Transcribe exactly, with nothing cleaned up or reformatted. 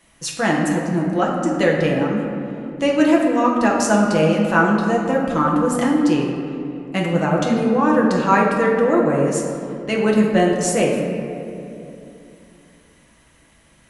His friends had neglected their dam. They would have walked up some day and found that their pond was empty, and without any water to hide their doorways, they would have been safe.